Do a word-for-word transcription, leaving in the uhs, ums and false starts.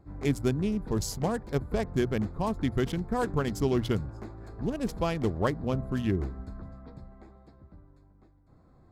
is the need for smart, effective, and cost-efficient card printing solutions. Let us find the right one for you.